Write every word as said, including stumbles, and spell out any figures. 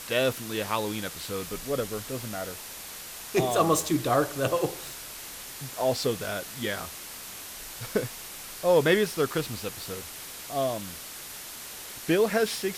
definitely a Halloween episode, but whatever, doesn't matter. It's um, almost too dark, though. Also that, yeah. Oh, maybe it's their Christmas episode. Um, Bill has six